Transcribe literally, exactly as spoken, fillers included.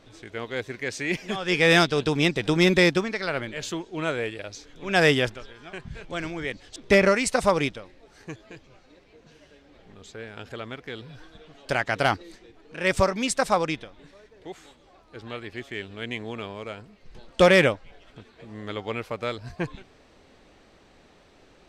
Si tengo que decir que sí... No, di que no, tú, tú miente, tú miente, tú miente claramente. Es una de ellas. Una de ellas, entonces, ¿no? Bueno, muy bien. ¿Terrorista favorito? No sé, Angela Merkel. Tracatrá. ¿Reformista favorito? Uf, es más difícil, no hay ninguno ahora. ¿Torero? Me lo pones fatal.